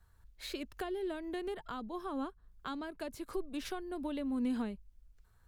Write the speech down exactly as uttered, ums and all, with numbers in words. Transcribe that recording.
শীতকালে লণ্ডনের আবহাওয়া আমার কাছে খুব বিষণ্ণ বলে মনে হয়।